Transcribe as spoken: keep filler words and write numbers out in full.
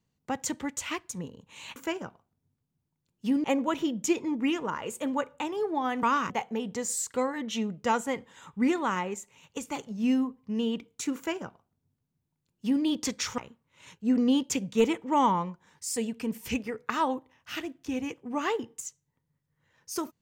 but to protect me. Fail. You, and what he didn't realize, and what anyone that may discourage you doesn't realize, is that you need to fail. You need to try. You need to get it wrong so you can figure out how to get it right. So